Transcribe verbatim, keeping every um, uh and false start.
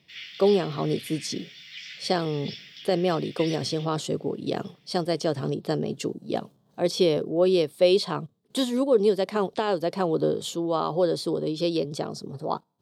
供养好你自己，像在庙里供养鲜花水果一样，像在教堂里赞美主一样。而且我也非常就是如果你有在看，大家有在看我的书啊，或者是我的一些演讲什么的话，